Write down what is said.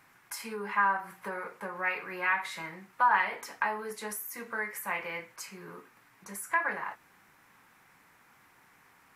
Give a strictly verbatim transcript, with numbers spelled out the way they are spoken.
to have the, the right reaction, but I was just super excited to discover that.